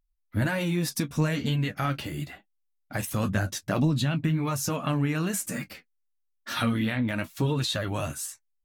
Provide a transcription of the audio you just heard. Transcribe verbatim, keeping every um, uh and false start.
When I used to play in the arcade, I thought that double jumping was so unrealistic. How young and foolish I was.